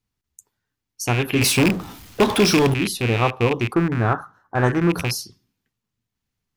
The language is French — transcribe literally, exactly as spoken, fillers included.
Sa réflexion porte aujourd'hui sur les rapports des communards à la démocratie.